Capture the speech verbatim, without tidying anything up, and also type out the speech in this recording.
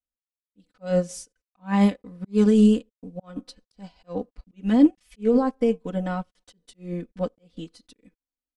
because I really want to help women feel like they're good enough to do what they're here to do.